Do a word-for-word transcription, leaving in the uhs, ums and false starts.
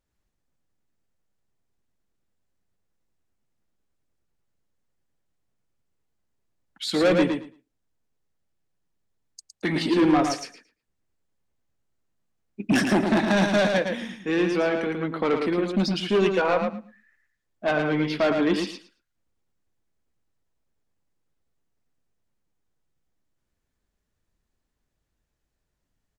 Bist du ready? Bin ich Elon Musk? Ich war gerade mit dem Call. Okay, du wirst ein bisschen schwieriger haben. Äh, wegen ich weiblich.